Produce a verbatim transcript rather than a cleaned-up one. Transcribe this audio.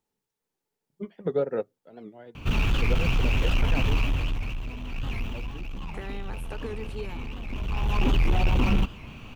باحب أجرّب، أنا من النوعية دي، باحب أجرّب ولو ما لقيتش حاجة عاجباني فاهم قصدي؟ تمام، أستقر فيها يعني.